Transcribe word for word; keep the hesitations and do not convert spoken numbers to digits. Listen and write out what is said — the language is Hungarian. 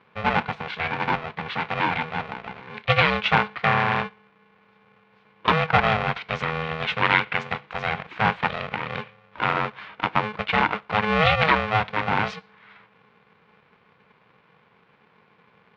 Elkezdésére lehetőség igen, csak amikor elvezetni, és már elkezdett az erő felfelé menni a bankocsa, akkor még jobb volt, mint az.